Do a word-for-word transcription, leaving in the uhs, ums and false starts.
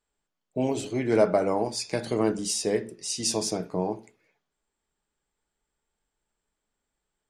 onze rue de la Balance, quatre-vingt-dix-sept, six cent cinquante,